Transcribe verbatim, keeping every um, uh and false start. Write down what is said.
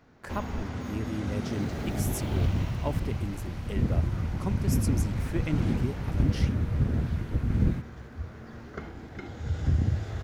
Capoeira Legend X C O auf der Insel Elba kommt es zum Sieg für Enrique Avancini.